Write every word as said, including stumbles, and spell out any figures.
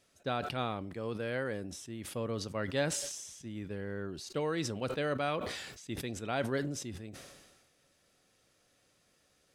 dot com. Go there and see photos of our guests, see their stories and what they're about, see things that I've written, see things